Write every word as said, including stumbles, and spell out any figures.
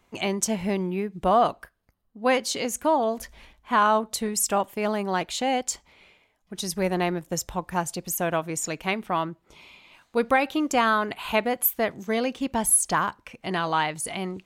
into her new book, which is called How to Stop Feeling Like Shit, which is where the name of this podcast episode obviously came from. We're breaking down habits that really keep us stuck in our lives and